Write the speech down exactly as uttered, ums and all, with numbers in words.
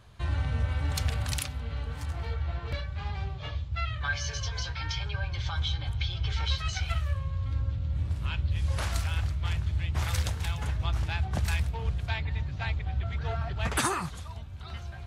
My systems are continuing to function at peak efficiency.